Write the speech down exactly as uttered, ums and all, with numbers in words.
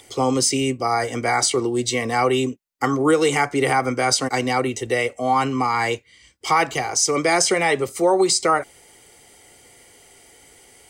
diplomacy by Ambassador Luigi Einaudi. I'm really happy to have Ambassador Einaudi today on my podcast. So Ambassador Einaudi, before we start,